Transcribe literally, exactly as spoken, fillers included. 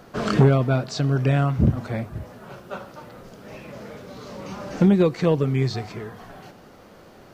We all about simmered down? Okay. Let me go kill the music here.